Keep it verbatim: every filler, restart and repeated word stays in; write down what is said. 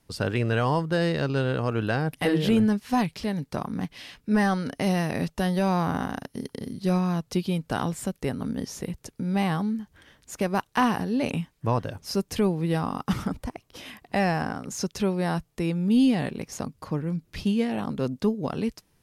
Och så här, rinner det av dig eller har du lärt dig? Det rinner eller? verkligen inte av mig. Men eh, utan jag, jag tycker inte alls att det är något mysigt. Men ska jag vara ärlig. Vad det? Så tror jag, tack, eh, så tror jag att det är mer liksom korrumperande och dåligt